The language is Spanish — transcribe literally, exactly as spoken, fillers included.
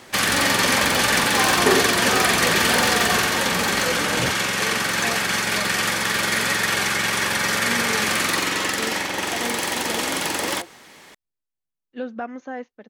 Los vamos a despertar.